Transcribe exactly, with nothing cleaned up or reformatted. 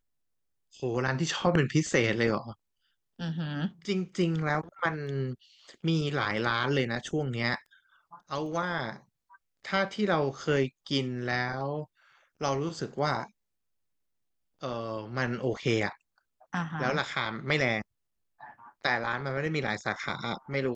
โหร้านที่ชอบเป็นพิเศษเลยเหรออือหือจริงๆแล้วมันมีหลายร้านเลยนะช่วงเนี้ยเอาว่าถ้าที่เราเคยกินแล้วเรารู้สึกว่าเออมันโอเคอะอ่าฮะแล้วราคาไม่แรงแต่ร้านมันไม่ได้มีหลายสาขาอะไม่รู้